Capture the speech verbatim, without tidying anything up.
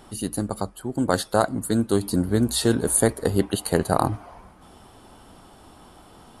sich die Temperaturen bei starkem Wind durch den Wind-Chill-Effekt erheblich kälter an.